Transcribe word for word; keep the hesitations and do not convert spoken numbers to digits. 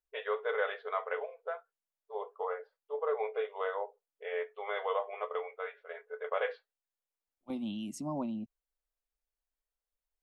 que yo te realice una pregunta, tú escoges tu pregunta y luego eh, tú me devuelvas una pregunta diferente, ¿te parece? Buenísimo, buenísimo.